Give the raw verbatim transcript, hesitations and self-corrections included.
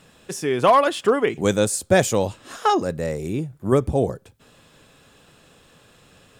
This is Arlie Struby with a special holiday report.